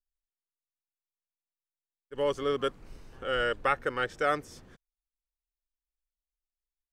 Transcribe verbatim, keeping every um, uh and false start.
The ball's a little bit uh, back in my stance.